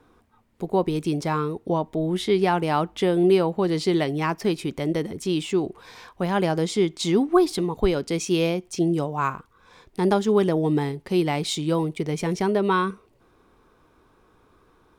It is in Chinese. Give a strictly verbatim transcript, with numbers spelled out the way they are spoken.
不过别紧张，我不是要聊蒸馏或者是冷压萃取等等的技术，我要聊的是植物为什么会有这些精油啊？难道是为了我们可以来使用觉得香香的吗？